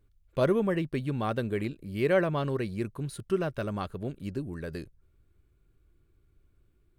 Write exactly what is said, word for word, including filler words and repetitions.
பருவமழை பெய்யும் மாதங்களில் ஏராளமானோரை ஈர்க்கும் சுற்றுலாத் தலமாகவும் இது உள்ளது.